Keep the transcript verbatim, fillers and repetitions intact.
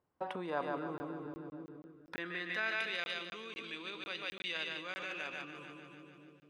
Tatu ya bluu. Pembe tatu ya bluu imewekwa juu ya duara la bluu.